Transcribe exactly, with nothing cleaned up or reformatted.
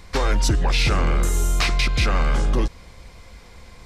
Try and take my shine, sh sh shine, cause